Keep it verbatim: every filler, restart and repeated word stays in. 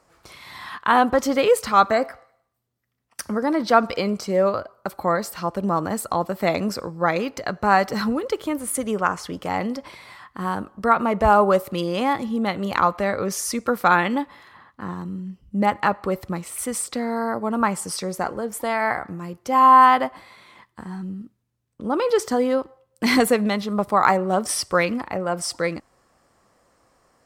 Um, but today's topic, we're going to jump into, of course, health and wellness, all the things, right? But I went to Kansas City last weekend, um, brought my beau with me. He met me out there. It was super fun. Um, met up with my sister, one of my sisters that lives there, my dad. Um, let me just tell you, as I've mentioned before, I love spring. I love spring.